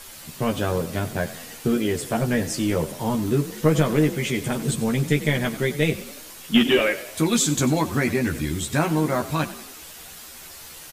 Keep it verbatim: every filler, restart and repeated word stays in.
Prajal Gathak, who is founder and C E O of OnLoop. Prajal, really appreciate your time this morning. Take care and have a great day. You do it. To listen to more great interviews, download our podcast.